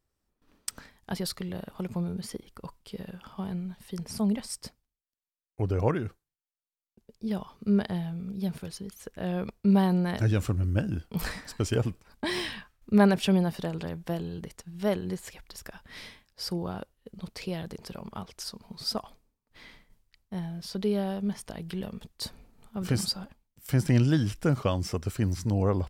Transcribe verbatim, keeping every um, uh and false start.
att jag skulle hålla på med musik och uh, ha en fin sångröst. Och det har du ju. Ja, m- äh, jämförelsevis. Uh, men, jag jämför med mig, speciellt. Men eftersom mina föräldrar är väldigt, väldigt skeptiska så noterade inte de allt som hon sa. Uh, så det mesta är glömt av finns, det hon sa här. Finns det en liten chans att det finns några